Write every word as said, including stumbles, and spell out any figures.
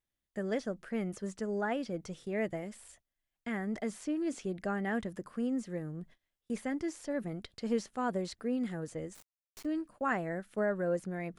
The little prince was delighted to hear this, and as soon as he had gone out of the queen's room, he sent his servant to his father's greenhouses to inquire for a rosemary